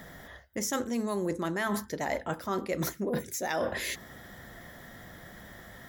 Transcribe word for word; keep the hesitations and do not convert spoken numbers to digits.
There's something wrong with my mouth today. I can't get my words out.